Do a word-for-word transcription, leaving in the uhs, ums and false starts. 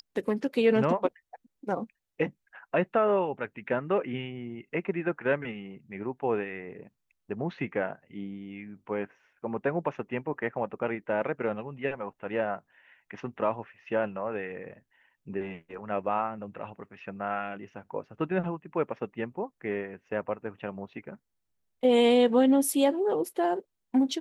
Te cuento que yo no toco ¿No? nada. No. He, he estado practicando y he querido crear mi, mi grupo de, de música y pues como tengo un pasatiempo que es como tocar guitarra, pero en algún día me gustaría que sea un trabajo oficial, ¿no? De, de una banda, un trabajo profesional y esas cosas. ¿Tú tienes algún tipo de pasatiempo que sea aparte de escuchar música? Eh, bueno, sí, a mí me gusta mucho